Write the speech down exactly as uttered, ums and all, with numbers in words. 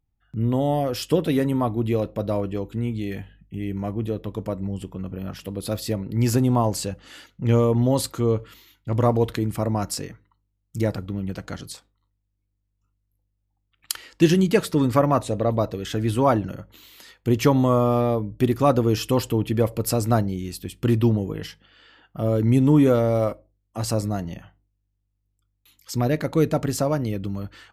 Но что-то я не могу делать под аудиокниги и могу делать только под музыку, например, чтобы совсем не занимался мозг обработкой информации. Я так думаю, мне так кажется. Ты же не текстовую информацию обрабатываешь, а визуальную. Причем э, перекладываешь то, что у тебя в подсознании есть, то есть придумываешь, э, минуя осознание. Смотря какой этап рисования, я думаю.